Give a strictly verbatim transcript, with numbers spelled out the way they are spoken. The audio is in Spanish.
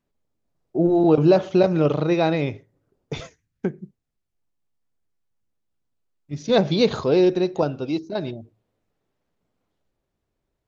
Uh, el Black Flag lo regané. Encima es viejo, ¿eh? Debe tener cuánto, diez años.